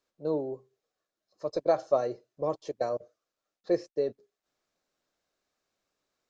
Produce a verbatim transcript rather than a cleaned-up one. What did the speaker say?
nhw, ffotograffau, Mhortiwgal, rhithdyb.